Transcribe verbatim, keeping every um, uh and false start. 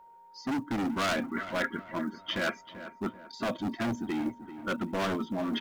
Something bright reflected from his chest with such intensity that the boy was momentarily